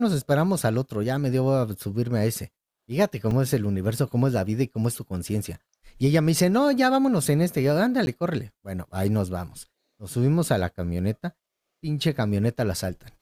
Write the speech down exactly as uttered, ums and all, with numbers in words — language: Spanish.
nos esperamos al otro, ya me dio a subirme a ese. Fíjate cómo es el universo, cómo es la vida y cómo es tu conciencia. Y ella me dice, no, ya vámonos en este. Y yo, ándale, córrele. Bueno, ahí nos vamos. Nos subimos a la camioneta. Pinche camioneta la asaltan.